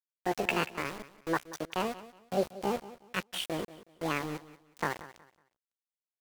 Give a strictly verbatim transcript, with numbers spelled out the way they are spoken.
ffotograffau, motiga, leidr, acsiwn, iawn, ffordd.